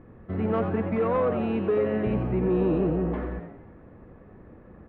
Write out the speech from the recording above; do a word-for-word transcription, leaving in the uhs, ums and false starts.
I nostri fiori bellissimi